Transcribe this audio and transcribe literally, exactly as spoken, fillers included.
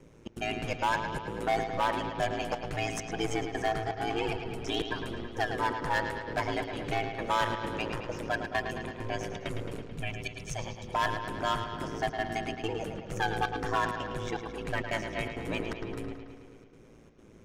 के बाद मेजबानी करने का बेसब्री से इंतजार कर रहे हैं। जी हाँ, सलमान खान पहले विकेट के बाद बिग बॉस बनकर का गुस्सा करते दिखेंगे। सलमान खान की शो की कंटेस्टेंट में